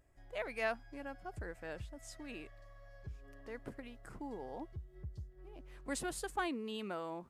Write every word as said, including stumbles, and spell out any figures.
There we go. We got a pufferfish. That's sweet. They're pretty cool. Okay. We're supposed to find Nemo